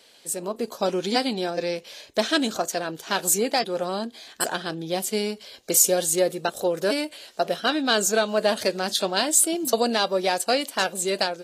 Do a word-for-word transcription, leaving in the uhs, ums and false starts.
ما به کالری نیاز داره. به همین خاطر هم تغذیه در دوران از اهمیت بسیار زیادی برخورداره و به همین منظورم ما در خدمت شما هستیم با نبایدهای تغذیه در دوران.